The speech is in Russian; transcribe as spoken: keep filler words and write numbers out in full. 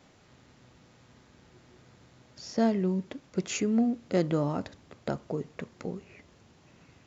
салют почему эдуард такой тупой